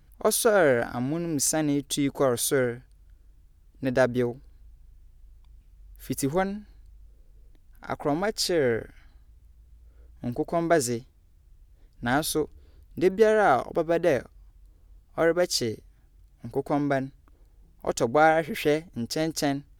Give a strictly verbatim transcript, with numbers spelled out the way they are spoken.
Osor amun misane tui kor sor ne dabio. Fiti hon akromacher nkokombaze nanso de biara obabade orebeche nkokomban otobara hwehwe nchenchen